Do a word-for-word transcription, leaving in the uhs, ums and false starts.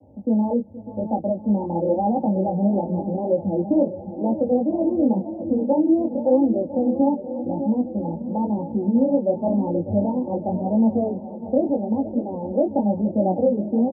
Al final, esta próxima madrugada también las nuevas nacionales al sur. Las temperaturas mínimas, sin cambio, en descenso, las máximas van a subir de forma ligera. Alcanzaremos hoy tres de la máxima, esta nos dice la predicción.